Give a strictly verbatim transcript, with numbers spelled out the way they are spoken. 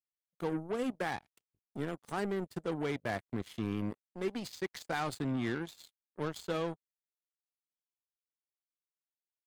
go way back, you know, climb into the Wayback Machine, maybe six thousand years or so.